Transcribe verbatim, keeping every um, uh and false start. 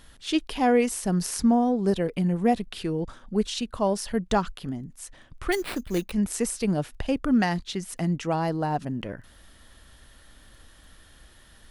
She carries some small litter in a reticule which she calls her documents, principally consisting of paper matches and dry lavender.